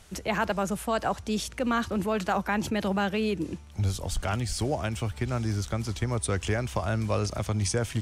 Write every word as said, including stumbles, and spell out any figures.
Er hat aber sofort auch dicht gemacht und wollte da auch gar nicht mehr drüber reden. Und es ist auch gar nicht so einfach, Kindern dieses ganze Thema zu erklären, vor allem, weil es einfach nicht sehr viel